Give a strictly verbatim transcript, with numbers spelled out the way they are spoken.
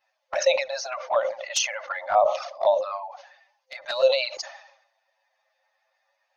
I think it is an important issue to bring up, although the ability to